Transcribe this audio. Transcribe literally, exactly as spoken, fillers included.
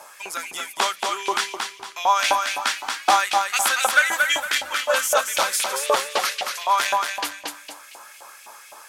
and give God glory. I, I, I, I said, very few people will sabi my story. I, I,